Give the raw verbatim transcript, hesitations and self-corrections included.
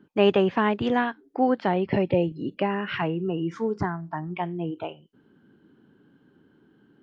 你哋快啲啦，姑仔佢哋而家喺美孚站等緊你哋